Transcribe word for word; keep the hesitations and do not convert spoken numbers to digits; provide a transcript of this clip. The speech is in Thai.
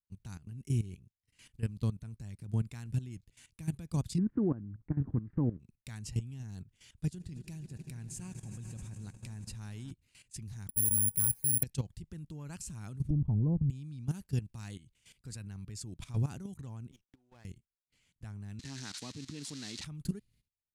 ต่างๆนั่นเองเริ่มต้นตั้งแต่กระบวนการผลิตการประกอบชิ้นส่วนการขนส่งการใช้งานไปจนถึงการจัดการซากของผลิตภัณฑ์หลักการใช้ซึ่งหากปริมาณก๊าซเรือนกระจกที่เป็นตัวรักษาอุณหภูมิของโลกนี้มีมากเกินไปก็จะนำไปสู่ภาวะโลกร้อนอีกด้วยดังนั้นถ้าหากว่าเพื่อนๆคนไหนทำธุรกิจ